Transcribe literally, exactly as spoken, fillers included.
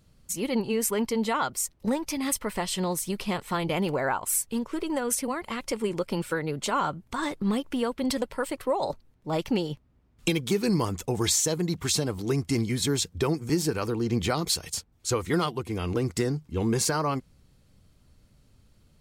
you didn't use LinkedIn Jobs. LinkedIn has professionals you can't find anywhere else, including those who aren't actively looking for a new job, but might be open to the perfect role, like me. In a given month, over seventy percent of LinkedIn users don't visit other leading job sites. So if you're not looking on LinkedIn, you'll miss out on...